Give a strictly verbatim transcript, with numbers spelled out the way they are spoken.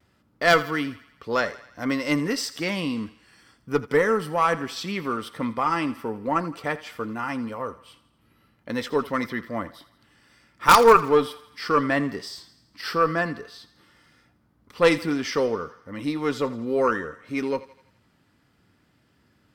Every play. I mean, in this game, the Bears wide receivers combined for one catch for nine yards. And they scored twenty-three points. Howard was tremendous. Tremendous. Played through the shoulder. I mean, he was a warrior. He looked